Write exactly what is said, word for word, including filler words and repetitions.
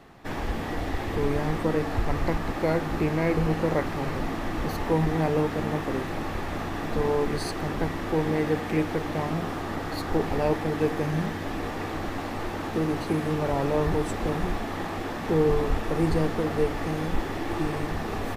तो यहाँ पर एक कॉन्टैक्ट कार्ड डिनाइड होकर रखा है, इसको हमें अलाउ करना पड़ेगा। तो इस कॉन्टैक्ट को मैं जब क्लिक करता हूँ, इसको अलाउ कर देते हैं, तो देखिए ये मेरा अलाउ हो चुका है। तो अभी जाकर देखते हैं कि